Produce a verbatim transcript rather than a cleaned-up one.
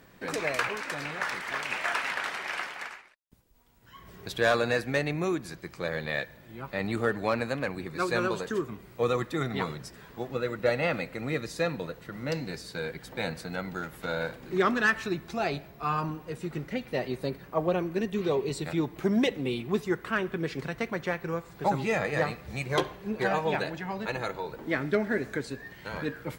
Mister Allen has many moods at the clarinet. Yeah. And you heard one of them, and we have no, assembled... No, there was two of them. Oh, there were two of the yeah. moods. Well, well, they were dynamic, and we have assembled at tremendous uh, expense a number of... Uh... Yeah, I'm going to actually play, um, if you can take that, you think. Uh, what I'm going to do, though, is if yeah. you'll permit me, with your kind permission, can I take my jacket off? Oh, I'm, yeah, yeah. yeah. Need, need help? Here, uh, I'll hold yeah, that. Would you hold it? I know how to hold it. Yeah, and don't hurt it, because it, right. it